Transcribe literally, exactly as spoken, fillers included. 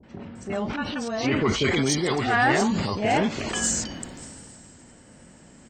The old-fashioned way. You put chicken leaving it with the ham? Okay. Yes.